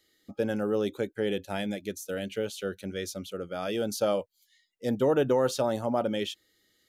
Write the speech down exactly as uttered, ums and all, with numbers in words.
in a really quick period of time that gets their interest or conveys some sort of value. And so in door-to-door selling home automation,